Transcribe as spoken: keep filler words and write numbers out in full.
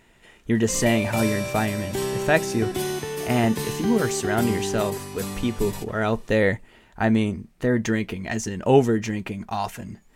You're just saying how your environment affects you. And if you are surrounding yourself with people who are out there, I mean, they're drinking, as in over drinking often.